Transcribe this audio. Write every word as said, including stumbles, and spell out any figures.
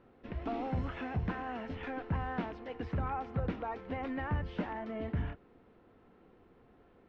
Oh, her eyes, her eyes make the stars look like they're not shining.